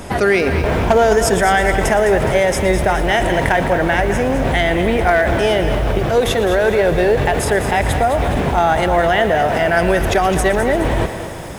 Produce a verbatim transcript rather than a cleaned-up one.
Three. Hello, this is Ryan Riccatelli with A S news dot net and the Kiteboarder magazine, and we are in the Ocean Rodeo booth at Surf Expo uh, in Orlando, and I'm with John Zimmerman.